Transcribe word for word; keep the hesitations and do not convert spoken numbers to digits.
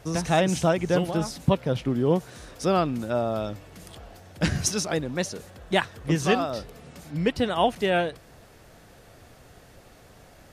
Das ist kein schallgedämpftes so Podcast-Studio, sondern äh, es ist eine Messe. Ja, wir sind mitten auf der